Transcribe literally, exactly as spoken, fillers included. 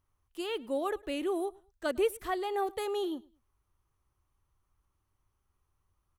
इतके गोड पेरू कधीच खाल्ले नव्हते मी!